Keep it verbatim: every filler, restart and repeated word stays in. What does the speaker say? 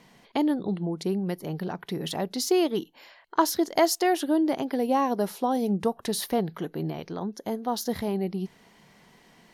en een ontmoeting met enkele acteurs uit de serie. Astrid Esters runde enkele jaren de Flying Doctors fanclub in Nederland en was degene die